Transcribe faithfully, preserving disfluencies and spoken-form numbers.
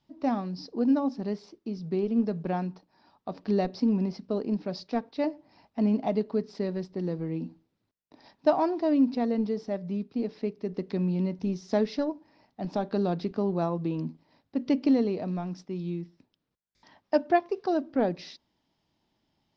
towns, Odendaal is bearing the brunt of collapsing municipal infrastructure and inadequate service delivery. The ongoing challenges have deeply affected the community's social and psychological well-being, particularly amongst the youth. A practical approach